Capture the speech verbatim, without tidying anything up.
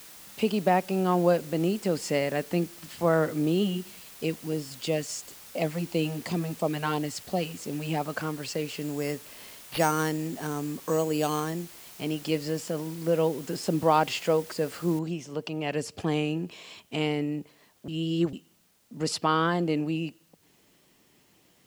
piggybacking on what Benito said, I think for me, it was just everything coming from an honest place. And we have a conversation with John um, early on, and he gives us a little, some broad strokes of who he's looking at us playing. And we respond and we